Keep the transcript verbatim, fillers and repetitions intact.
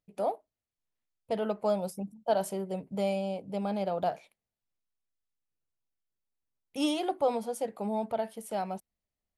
escrito, pero lo podemos intentar hacer de, de, de manera oral. Y lo podemos hacer como para que sea más.